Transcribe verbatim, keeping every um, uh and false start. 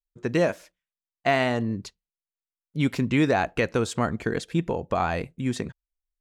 the diff. And you can do that, get those smart and curious people by using